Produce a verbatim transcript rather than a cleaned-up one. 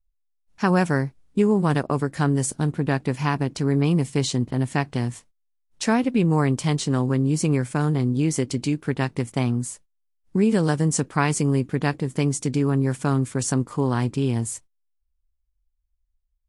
However, you will want to overcome this unproductive habit to remain efficient and effective. Try to be more intentional when using your phone and use it to do productive things. Read eleven surprisingly productive things to do on your phone for some cool ideas.